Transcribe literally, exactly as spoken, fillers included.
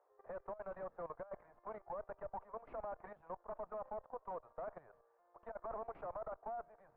Retorna ali ao seu lugar, Cris, por enquanto. Daqui a pouquinho vamos chamar a Cris de novo para fazer uma foto com todos, tá, Cris? Porque agora vamos chamar da quase visita.